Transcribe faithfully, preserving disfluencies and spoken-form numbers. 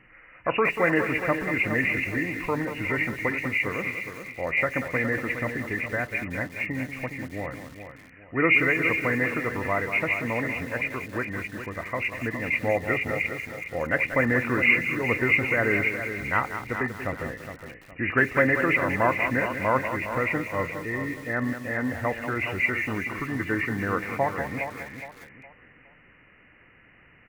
Our first Playmakers Company is the nation's leading permanent physician placement service, while our second Playmakers Company dates back to nineteen twenty-one. With us today is a Playmaker that provided testimonies and expert witness before the House Committee on Small Business. Our next Playmaker is C E O of a business that is not the big company. These great Playmakers are Mark Smith. Mark is president of A M N Healthcare's Physician Recruiting Division, Merritt Hawkins.